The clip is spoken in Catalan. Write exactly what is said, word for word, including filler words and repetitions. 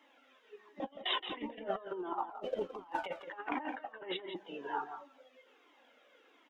Una dona ocupa aquest càrrec a l'Argentina.